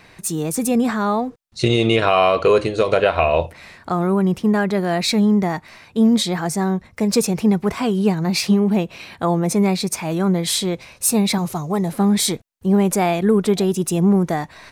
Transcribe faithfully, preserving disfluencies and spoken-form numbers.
姐，师姐你好。欣欣你好，各位听众大家好。哦，如果你听到这个声音的音质好像跟之前听的不太一样，那是因为呃我们现在是采用的是线上访问的方式。因为在录制这一集节目的